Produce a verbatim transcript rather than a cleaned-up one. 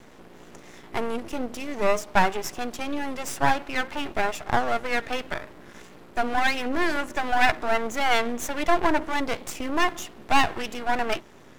And you can do this by just continuing to swipe your paintbrush all over your paper. The more you move, the more it blends in, so we don't want to blend it too much, but we do want to make